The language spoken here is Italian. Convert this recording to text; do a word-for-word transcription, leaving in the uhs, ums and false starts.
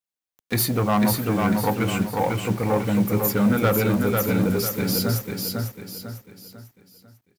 e si dovranno offrire il proprio supporto per l'organizzazione e la realizzazione delle stesse.